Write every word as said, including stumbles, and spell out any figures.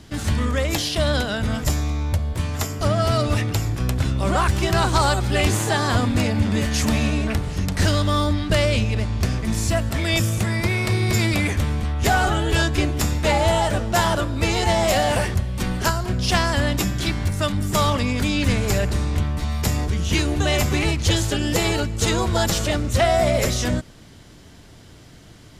Inspiration. Oh, a rock in a hard place, I'm in between. Come on, baby, and set me free. You're looking bad about a minute. I'm trying to keep from falling in it. You may be just a little too much temptation.